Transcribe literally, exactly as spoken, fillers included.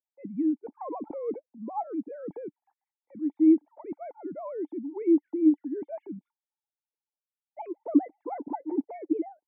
and use the promo code ModernTherapist and receive twenty-five hundred dollars in waived fees for your sessions. Thanks so much to our partner, Therapy Notes.